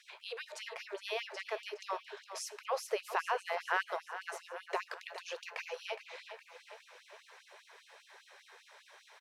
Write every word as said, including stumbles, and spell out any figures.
Iba vďaka mne a vďaka tejto sprostej fáze, áno, nazvime tak, pretože taká je,